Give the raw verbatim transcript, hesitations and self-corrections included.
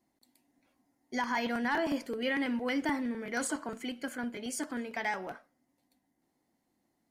Las aeronaves estuvieron envueltas en numerosos conflictos fronterizos con Nicaragua.